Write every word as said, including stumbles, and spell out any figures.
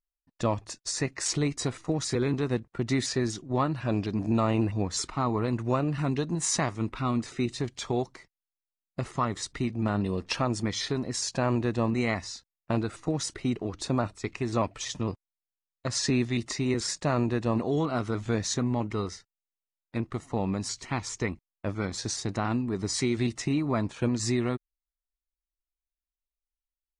point six litre four-cylinder that produces one hundred nine horsepower and one hundred seven pound-feet of torque. A five-speed manual transmission is standard on the S, and a four-speed automatic is optional. A C V T is standard on all other Versa models. In performance testing, a Versa sedan with a C V T went from zero